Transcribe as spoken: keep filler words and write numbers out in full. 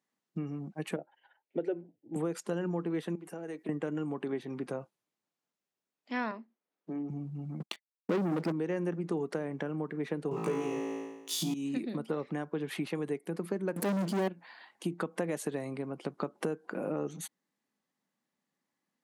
हुँ, हुँ, अच्छा। मतलब वो एक्सटर्नल मोटिवेशन भी था और एक इंटरनल मोटिवेशन भी था। हाँ। हुँ, हुँ, हुँ, हुँ। वही मतलब मेरे अंदर भी तो होता है, इंटरनल मोटिवेशन तो होता ही है कि मतलब अपने आप को जब शीशे में देखते हैं तो फिर लगता है ना कि यार कि कब तक ऐसे रहेंगे मतलब कब तक अ, स